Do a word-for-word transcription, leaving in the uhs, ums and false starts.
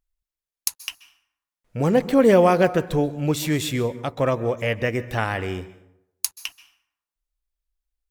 Mwanake ũrĩa wa gatatũ mũciĩ ũcio akoragwo e ndagĩtarĩ.